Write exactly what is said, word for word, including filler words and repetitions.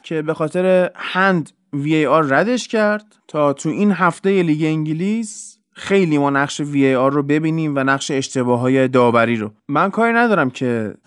که به خاطر هند وی ای آر ردش کرد تا تو این هفته لیگ انگلیس خیلی ما نقش وی ای آر رو ببینیم و نقش اشتباههای داوری رو. من کاری ندارم که